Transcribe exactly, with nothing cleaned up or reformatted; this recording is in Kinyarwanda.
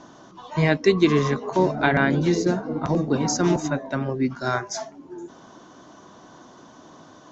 ntiyategereje ko arangiza ahubwo yahise amufata mubiganza